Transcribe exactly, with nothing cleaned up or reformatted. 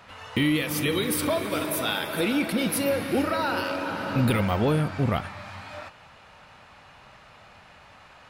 Если вы из Хогвартса, крикните «Ура!» Громовое «Ура!».